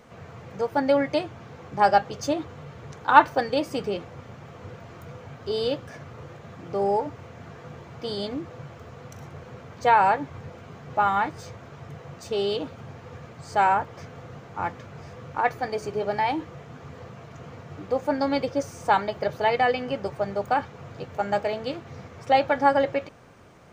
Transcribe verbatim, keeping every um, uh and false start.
दो फंदे उल्टे, धागा पीछे, आठ फंदे सीधे, एक दो तीन चार पाँच छः सात आठ, आठ फंदे सीधे बनाए। दो फंदों में देखिए सामने की तरफ सिलाई डालेंगे, दो फंदों का एक फंदा करेंगे, सिलाई पर धागा लपेटे,